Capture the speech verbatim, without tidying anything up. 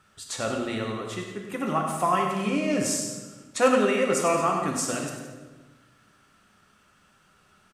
was terminally ill, but she's been given like five years. Terminally ill, as far as I'm concerned.